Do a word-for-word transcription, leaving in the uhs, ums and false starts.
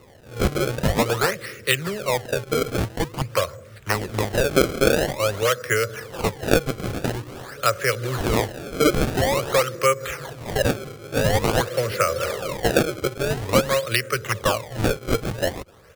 Et nous, on n'écoute pas. On voit que à faire bouger quand le peuple est responsable. Vraiment, les petits pas.